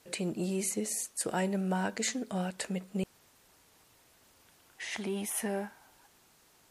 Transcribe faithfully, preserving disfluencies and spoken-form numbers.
Göttin Isis zu einem magischen Ort mitnehmen. Schließe